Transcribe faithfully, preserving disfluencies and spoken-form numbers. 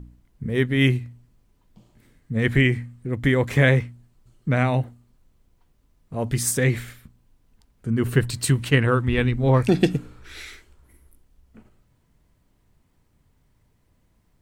Maybe, maybe it'll be okay now. I'll be safe. The new fifty-two can't hurt me anymore.